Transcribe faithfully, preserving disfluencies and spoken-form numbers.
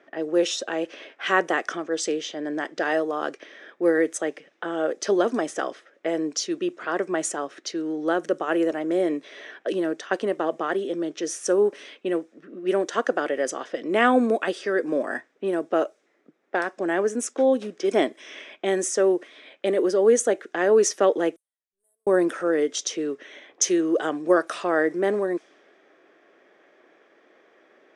I wish I had that conversation and that dialogue where it's like uh, to love myself and to be proud of myself, to love the body that I'm in. You know, talking about body image is so, you know, we don't talk about it as often. Now more, I hear it more, you know, but back when I was in school, you didn't. And so, and it was always like, I always felt like we're encouraged to, to um, work hard. Men were